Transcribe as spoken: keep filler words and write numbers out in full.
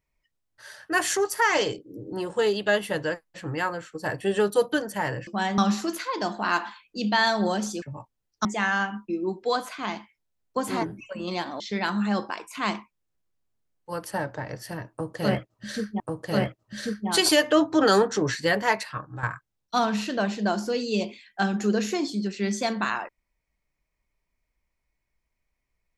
那蔬菜你会一般选择什么样的蔬菜？就是就做炖菜的时候。喜欢蔬菜的话，一般我喜欢加比如菠菜，菠菜很有营养吃，然后还有白菜。菠菜、白菜 ，OK， 对，是这样 ，OK， 对，是这样。这些都不能煮时间太长吧？嗯，是的，是的，所以，嗯、呃，煮的顺序就是先把